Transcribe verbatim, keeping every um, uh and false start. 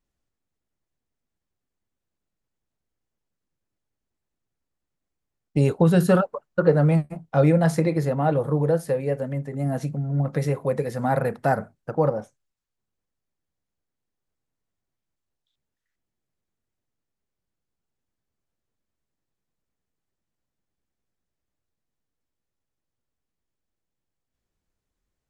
Y justo estoy recordando que también había una serie que se llamaba Los Rugrats, se había también tenían así como una especie de juguete que se llamaba Reptar, ¿te acuerdas?